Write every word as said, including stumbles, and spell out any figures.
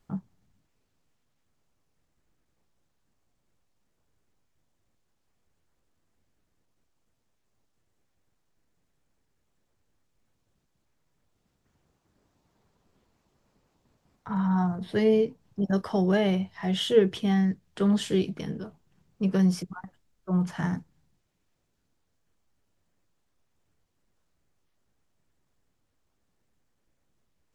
啊，所以你的口味还是偏中式一点的，你更喜欢中餐。